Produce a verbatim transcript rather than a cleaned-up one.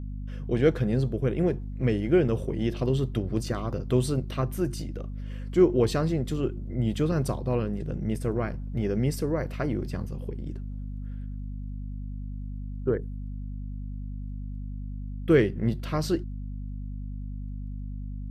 我觉得肯定是不会的，因为每一个人的回忆他都是独家的，都是他自己的。就我相信，就是你就算找到了你的 mister Right， 你的 mister Right 他也有这样子的回忆的。对，对你他是